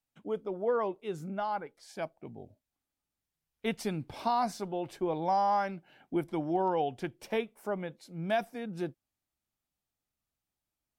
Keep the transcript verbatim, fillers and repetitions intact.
with the world is not acceptable. It's impossible to align with the world, to take from its methods,